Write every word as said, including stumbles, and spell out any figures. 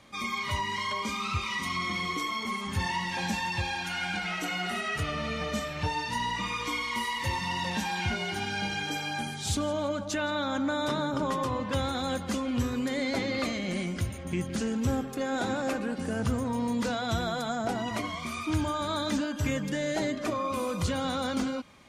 सोचा ना होगा तुमने इतना प्यार करूंगा, मांग के देखो जान।